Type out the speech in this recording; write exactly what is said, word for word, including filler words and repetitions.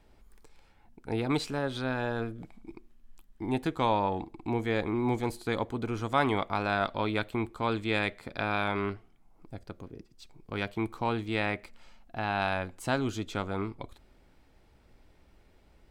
Ja myślę, że nie tylko mówię, mówiąc tutaj o podróżowaniu, ale o jakimkolwiek, um, jak to powiedzieć, o jakimkolwiek e, celu życiowym, o